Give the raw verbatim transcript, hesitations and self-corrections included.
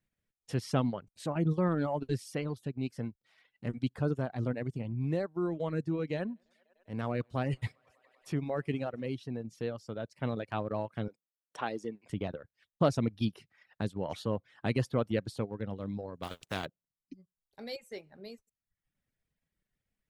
to someone. So I learned all these sales techniques, and and because of that, I learned everything I never want to do again. And now I apply it to marketing automation and sales. So that's kind of like how it all kind of ties in together. Plus, I'm a geek as well. So I guess throughout the episode, we're going to learn more about that. Amazing. Amazing.